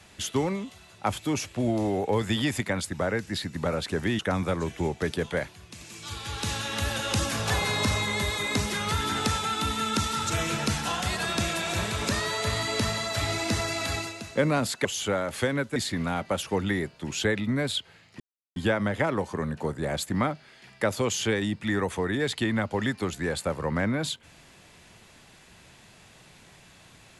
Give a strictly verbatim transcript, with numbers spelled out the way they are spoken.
αυτούς που οδηγήθηκαν στην παραίτηση την Παρασκευή, σκάνδαλο του ΟΠΕΚΕΠΕ. Ένας φαίνεται να απασχολεί τους Έλληνες για μεγάλο χρονικό διάστημα, καθώς οι πληροφορίες και είναι απολύτως διασταυρωμένες